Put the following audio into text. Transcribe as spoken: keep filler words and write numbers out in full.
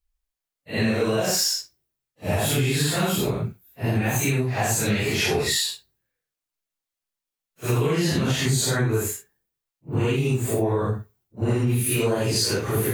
And nevertheless, that's what Jesus comes to him. And Matthew has to make a choice. The Lord isn't much concerned with waiting for when we feel like it's the perfect